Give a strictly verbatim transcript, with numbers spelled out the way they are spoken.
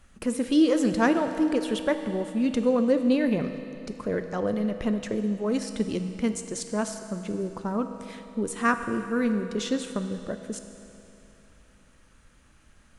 "Because if he isn't, I don't think it's respectable for you to go and live near him," declared Ellen in a penetrating voice, to the intense distress of Julia Cloud, who was happily hurrying the dishes from the breakfast